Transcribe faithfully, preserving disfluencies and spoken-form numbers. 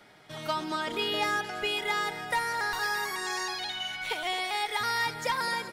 कमरिया पिराता